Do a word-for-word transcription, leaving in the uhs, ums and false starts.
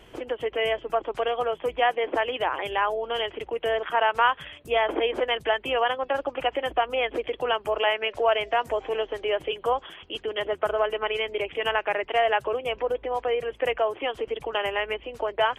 ciento siete de su paso por el Goloso, ya de salida en la uno en el circuito del Jarama y a seis en el Plantío. Van a encontrar complicaciones también si circulan por la eme cuarenta en Pozuelo sentido cinco y Túnez del Pardo Valdemarín en dirección a la carretera de La Coruña. Y por último pedirles precaución si circulan en la eme cincuenta